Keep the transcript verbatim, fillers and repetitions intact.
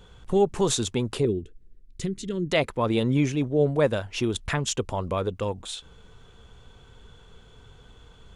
Poor Puss has been killed. Tempted on deck by the unusually warm weather, she was pounced upon by the dogs.